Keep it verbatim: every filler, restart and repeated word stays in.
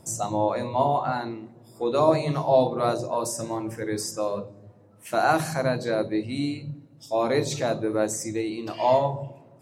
سماء ماء، خدا این آب رو از آسمان فرستاد، فاخرج بهی، خارج کرد به وسیله این آب